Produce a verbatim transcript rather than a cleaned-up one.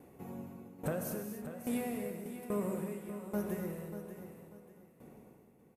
असल ये तो है यादें